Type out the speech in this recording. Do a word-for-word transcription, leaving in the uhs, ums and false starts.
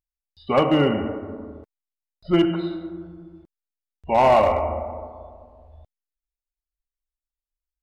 seven, six, five,